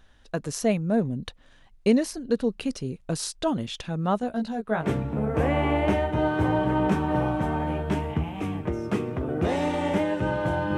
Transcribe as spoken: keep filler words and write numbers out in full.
At the same moment, innocent little Kitty astonished her mother and her granny.